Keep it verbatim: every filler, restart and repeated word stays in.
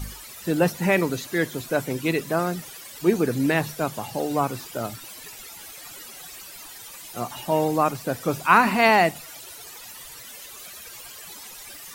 said, let's handle the spiritual stuff and get it done, we would have messed up a whole lot of stuff. A whole lot of stuff. Because I had